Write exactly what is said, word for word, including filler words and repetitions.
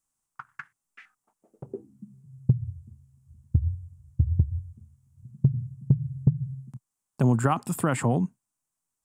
Then we'll drop the threshold.